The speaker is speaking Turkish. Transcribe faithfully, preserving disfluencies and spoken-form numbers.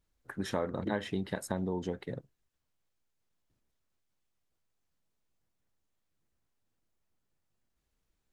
dışarıdan. Her şeyin ke- sende olacak yani.